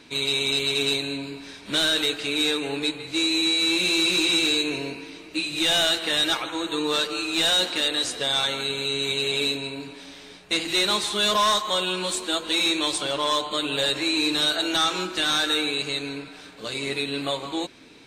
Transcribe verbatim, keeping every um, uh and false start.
مالك يوم الدين إياك نعبد وإياك نستعين اهدنا الصراط المستقيم صراط الذين أنعمت عليهم غير المغضوب